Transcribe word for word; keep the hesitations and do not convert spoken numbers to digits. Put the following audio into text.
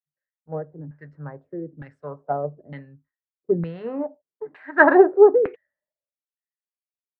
more connected to my truth, my soul self, and to me, that is like